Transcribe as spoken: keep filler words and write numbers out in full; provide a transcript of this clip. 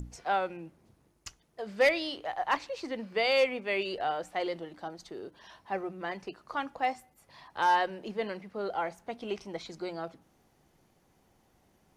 um, very, uh, actually she's been very, very uh, silent when it comes to her romantic conquests. Um, even when people are speculating that she's going out